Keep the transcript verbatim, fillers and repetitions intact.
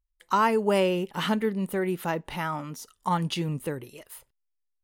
I weigh one hundred thirty-five pounds on June thirtieth.